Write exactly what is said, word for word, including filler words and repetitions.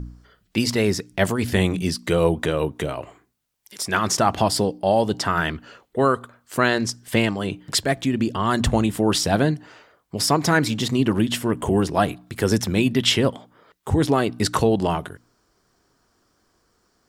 These days, everything is go, go, go. It's nonstop hustle all the time. Work, friends, family expect you to be on twenty-four seven. Well, sometimes you just need to reach for a Coors Light because it's made to chill. Coors Light is cold lager.